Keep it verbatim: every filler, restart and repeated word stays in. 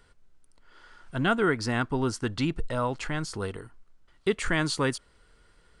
Another example is the DeepL translator. It translates